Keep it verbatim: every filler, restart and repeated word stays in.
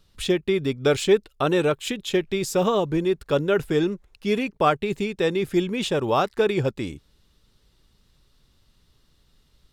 શેટ્ટી દિગ્દર્શિત અને રક્ષિત શેટ્ટી સહઅભિનીત કન્નડ ફિલ્મ કિરિક પાર્ટીથી તેની ફિલ્મી શરૂઆત કરી હતી.